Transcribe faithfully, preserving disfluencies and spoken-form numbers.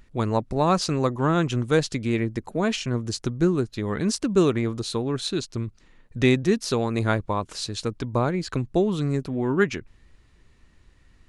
When Laplace and Lagrange investigated the question of the stability or instability of the solar system, they did so on the hypothesis that the bodies composing it were rigid.